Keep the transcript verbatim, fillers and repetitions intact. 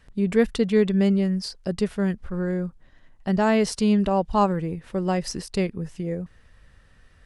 You drifted your dominions, a different Peru, and I esteemed all poverty for life's estate with you.